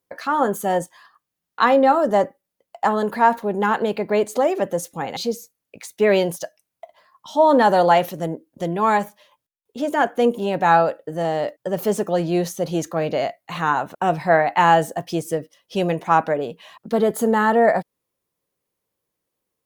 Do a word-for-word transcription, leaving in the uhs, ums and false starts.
Collins says, I know that Ellen Craft would not make a great slave at this point. She's experienced a whole nother life of the, the North. He's not thinking about the, the physical use that he's going to have of her as a piece of human property, but it's a matter of